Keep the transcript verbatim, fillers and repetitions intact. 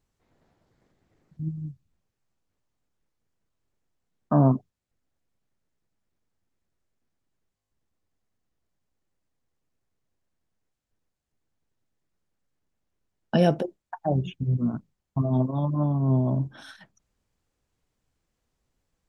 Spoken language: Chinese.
嗯嗯哎呀，被带去了。哦，